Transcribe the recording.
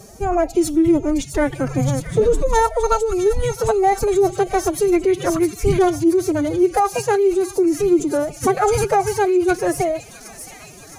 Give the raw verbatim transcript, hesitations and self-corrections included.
हम आज की इस वीडियो को स्टार्ट करते हैं। तो दोस्तों मैं आपको बता दूं यूनियन सेवन मैक्स में जो अब तक का सबसे latest update three point zero seven है, ये काफी सारे यूजर्स को रिसीव हो चुका है, बट अभी भी काफी सारे यूजर्स ऐसे हैं